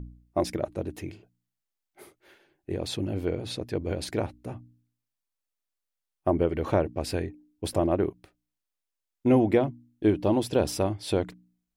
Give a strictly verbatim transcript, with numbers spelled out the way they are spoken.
Han skrattade till. Är jag så nervös att jag börjar skratta? Han behövde skärpa sig och stannade upp. Noga, utan att stressa, sök,